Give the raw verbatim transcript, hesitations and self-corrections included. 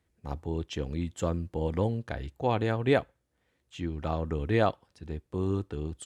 若无将伊全部拢甲伊挂了了，就留落了这个宝岛